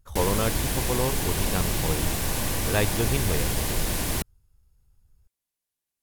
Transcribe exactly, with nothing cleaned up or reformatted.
শৰণাৰ্থীসকলৰ অধিকাংশই ৰাজ্যহীন হৈ আছে।